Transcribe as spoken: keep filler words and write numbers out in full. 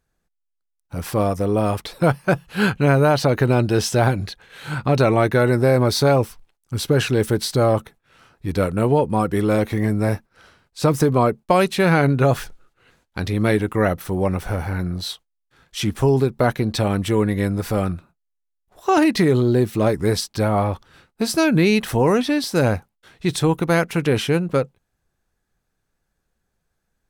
Her father laughed. Now that I can understand. I don't like going in there myself, especially if it's dark. You don't know what might be lurking in there. Something might bite your hand off. And he made a grab for one of her hands. She pulled it back in time, joining in the fun. Why do you live like this, Dar? There's no need for it, is there? You talk about tradition, but...